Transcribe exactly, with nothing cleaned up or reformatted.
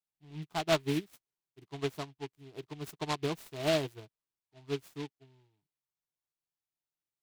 um cada vez. Ele conversava um pouquinho, ele conversou com a Mabel César, conversou com